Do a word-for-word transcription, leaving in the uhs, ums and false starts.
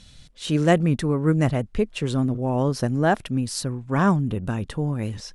She led me to a room that had pictures on the walls and left me surrounded by toys.